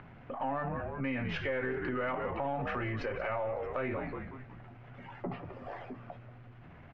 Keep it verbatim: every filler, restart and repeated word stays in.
Armed men scattered throughout the palm trees at Al Fayoum.